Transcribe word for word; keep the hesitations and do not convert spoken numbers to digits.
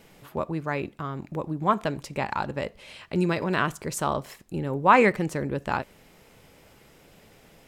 what we write, um, what we want them to get out of it. And you might want to ask yourself, you know, why you're concerned with that.